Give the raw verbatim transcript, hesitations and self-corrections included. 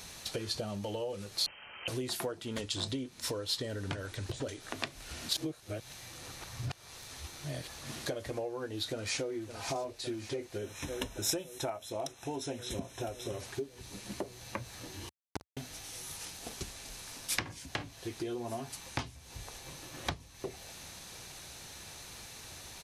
space down below, and it's at least fourteen inches deep for a standard American plate. He's going to come over and he's going to show you how to take the, the sink tops off, pull the sink tops off. Take the other one off.